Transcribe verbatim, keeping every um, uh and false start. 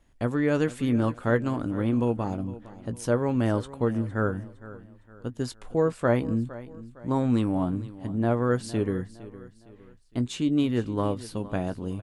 Every other female cardinal in Rainbow Bottom had several males courting her, but this poor, frightened, lonely one had never a suitor, and she needed love so badly.